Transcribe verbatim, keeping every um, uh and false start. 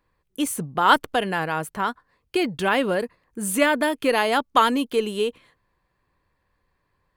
اس بات پر ناراض تھا کہ ڈرائیور زیادہ کرایہ پانے کے لیے